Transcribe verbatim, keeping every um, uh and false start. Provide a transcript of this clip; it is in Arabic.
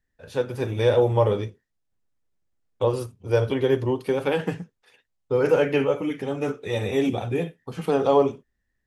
شدت اللي هي اول مره دي، خلاص زي ما تقول جالي برود كده فاهم. فبقيت اجل بقى كل الكلام ده، يعني ايه اللي بعدين واشوف انا الاول